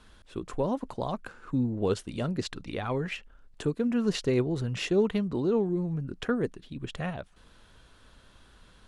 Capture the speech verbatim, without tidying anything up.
So twelve o'clock, who was the youngest of the hours, took him to the stables and showed him the little room in the turret that he was to have.